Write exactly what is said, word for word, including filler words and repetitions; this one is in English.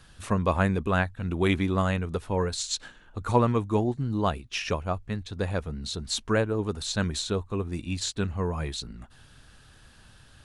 From behind the black and wavy line of the forests, a column of golden light shot up into the heavens and spread over the semicircle of the eastern horizon.